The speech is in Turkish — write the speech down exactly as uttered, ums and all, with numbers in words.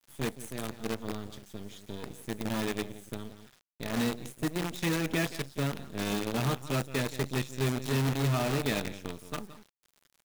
sürekli seyahatlere falan çıksam, işte istediğim yerlere gitsem. Yani istediğim şeyler gerçekten e, rahat rahat gerçekleştirebileceğim bir hale gelmiş olsam